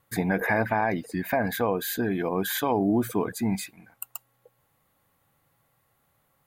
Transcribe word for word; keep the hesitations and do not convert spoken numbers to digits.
型的开发以及贩售是由售屋所进行的。